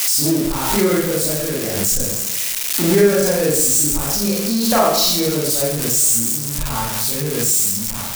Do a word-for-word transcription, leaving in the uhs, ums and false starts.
十五趴，六月份衰退了两成，五月份衰退了十四趴，今年一到七月份衰退了十一趴，衰退了十一趴。